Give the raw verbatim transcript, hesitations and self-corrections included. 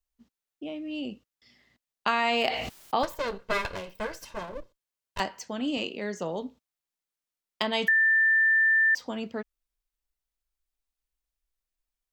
Yay me. I also bought my first home at twenty-eight years old, and I twenty percent